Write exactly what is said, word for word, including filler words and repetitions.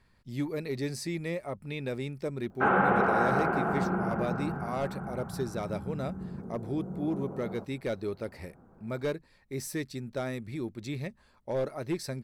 UN agency ने अपनी नवीनतम रिपोर्ट में बताया है कि विश्व आबादी आठ अरब से ज़्यादा होना अभूतपूर्व प्रगति का द्योतक है, मगर इससे चिंताएं भी उपजी हैं और अधिक संख्या